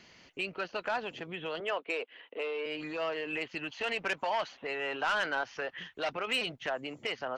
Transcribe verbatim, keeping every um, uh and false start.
In questo caso c'è bisogno che eh, gli o- le istituzioni preposte, l'ANAS, la provincia, d'intesa